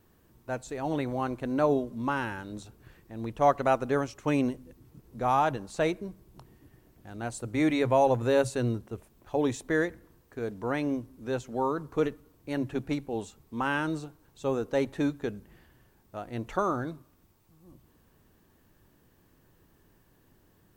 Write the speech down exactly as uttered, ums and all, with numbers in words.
That's the only one can know minds. And we talked about the difference between God and Satan. And that's the beauty of all of this, and the Holy Spirit could bring this word, put it into people's minds so that they too could, uh, in turn,